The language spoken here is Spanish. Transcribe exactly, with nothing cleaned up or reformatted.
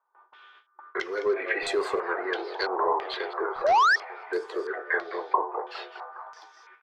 El nuevo edificio formaría el Enron Center dentro del Enron Complex.